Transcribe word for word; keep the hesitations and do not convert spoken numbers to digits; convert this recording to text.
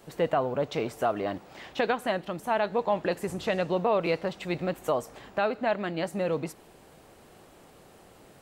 დეტალურად შეისწავლიან. შეგახსენებთ, რომ სარაგბო კომპლექსის მშენებლობა ორი ათას შვიდმეტ წელს დავით ნარმანიას მერობის